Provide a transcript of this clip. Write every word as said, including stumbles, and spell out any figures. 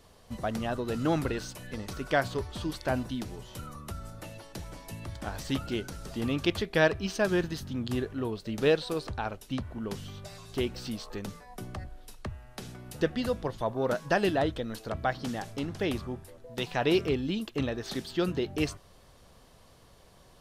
acompañado de nombres, en este caso sustantivos. Así que tienen que checar y saber distinguir los diversos artículos que existen. Te pido por favor, dale like a nuestra página en Facebook, dejaré el link en la descripción de este